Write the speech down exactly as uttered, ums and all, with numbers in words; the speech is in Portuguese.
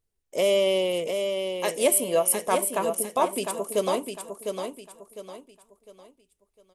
É, ah, e assim, eu acertava o carro por palpite, porque eu não palpite, porque eu não palpite, porque eu não